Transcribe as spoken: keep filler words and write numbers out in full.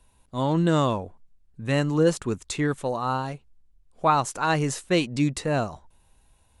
Oh no, then list with tearful eye, whilst I his fate do tell.